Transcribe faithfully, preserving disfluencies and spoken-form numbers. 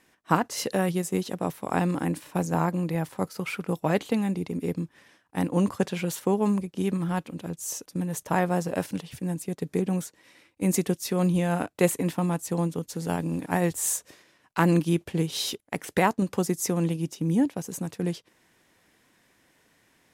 hat. Äh, hier sehe ich aber vor allem ein Versagen der Volkshochschule Reutlingen, die dem eben ein unkritisches Forum gegeben hat und als zumindest teilweise öffentlich finanzierte Bildungsinstitution hier Desinformation sozusagen als angeblich Expertenposition legitimiert, was es natürlich